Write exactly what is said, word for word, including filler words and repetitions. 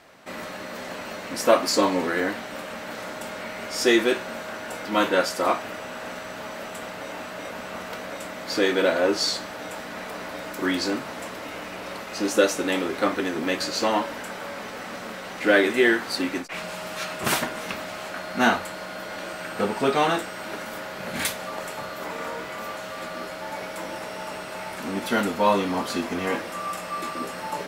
I'll stop the song over here. Save it to my desktop. Save it as Reason, since that's the name of the company that makes the song. Drag it here so you can. Now, double click on it. Let me turn the volume up so you can hear it.